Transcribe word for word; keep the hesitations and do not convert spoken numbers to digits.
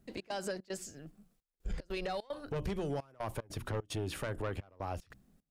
because of just because we know him. Well, people want offensive coaches. Frank Reich had a lot of success.